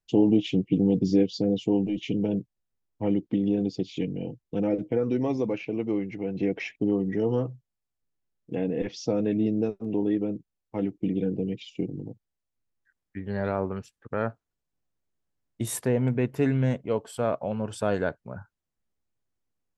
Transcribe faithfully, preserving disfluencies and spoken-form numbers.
olduğu için, film ve dizi efsanesi olduğu için ben Haluk Bilginer'i seçeceğim ya. Yani Alperen Duymaz da başarılı bir oyuncu bence, yakışıklı bir oyuncu ama yani efsaneliğinden dolayı ben Haluk Bilginer demek istiyorum buna. Bilgileri aldım üst tura. İsteği mi Betil mi yoksa Onur Saylak mı?